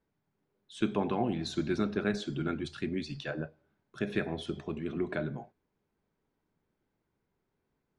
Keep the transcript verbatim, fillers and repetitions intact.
Cependant, il se désintéresse de l'industrie musicale, préférant se produire localement.